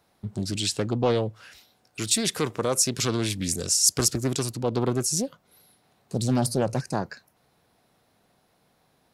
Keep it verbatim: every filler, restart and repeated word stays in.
Niektórzy się tego boją. Rzuciłeś korporację i poszedłeś w biznes. Z perspektywy czasu to była dobra decyzja? Po dwunastu latach tak.